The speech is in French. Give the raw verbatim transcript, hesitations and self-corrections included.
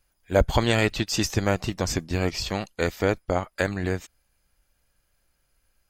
La première étude systématique dans cette direction est faite par M. Lev.